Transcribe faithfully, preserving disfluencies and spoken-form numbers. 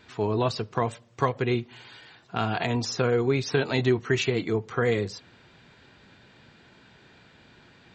for loss of prof- property. Uh, and so we certainly do appreciate your prayers.